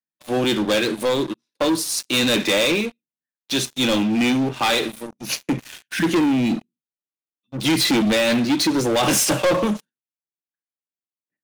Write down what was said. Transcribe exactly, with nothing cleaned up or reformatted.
voted Reddit vote posts in a day. Just, you know, new high freaking YouTube, man. YouTube is a lot of stuff.